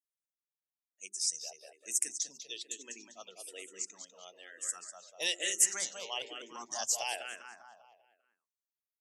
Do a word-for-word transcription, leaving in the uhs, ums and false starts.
I hate to say that, but it's because there's too many other flavors going on there. And, it, and it's great. A lot of people love that style.